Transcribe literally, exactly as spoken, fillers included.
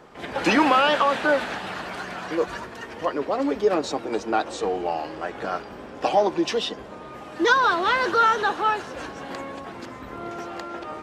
Do you mind, Arthur? Look, partner, why don't we get on something that's not so long, like uh, the Hall of Nutrition? No, I want to go on the horses.